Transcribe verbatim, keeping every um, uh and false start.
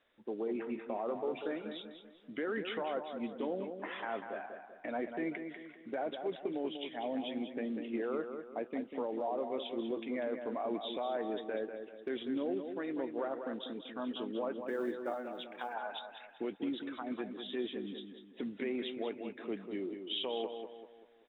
the way he thought about things. Barry Trotz, you don't have that. And I think that's what's the most challenging thing here. I think for a lot of us who are looking at it from outside is that there's no frame of reference in terms of what Barry's done in his past with these kinds of decisions to base what he could do. So